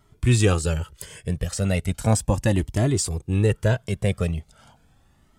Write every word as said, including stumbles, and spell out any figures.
plusieurs heures. Une personne a été transportée à l'hôpital et son état est inconnu.